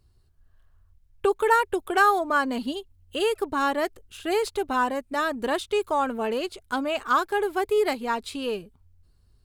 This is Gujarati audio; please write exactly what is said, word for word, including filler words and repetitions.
ટુકડા ટુકડાઓમાં નહીં, એક ભારત શ્રેષ્ઠ ભારતના દૃષ્ટિકોણ વડે જ અમે આગળ વધી રહ્યા છીએ.